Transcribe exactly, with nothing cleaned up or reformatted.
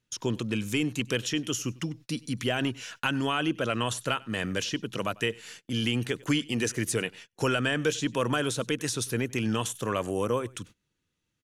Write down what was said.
Sconto del venti per cento su tutti i piani annuali per la nostra membership. Trovate il link qui in descrizione. Con la membership, ormai lo sapete, sostenete il nostro lavoro e tutti